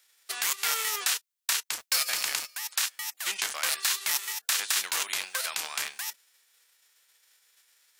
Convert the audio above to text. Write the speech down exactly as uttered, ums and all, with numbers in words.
Thank you. Gingivitis has been eroding gum line.